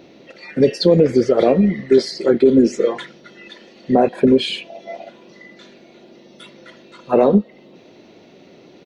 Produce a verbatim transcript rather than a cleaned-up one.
Next one is this Aram. This again is a matte finish Aram.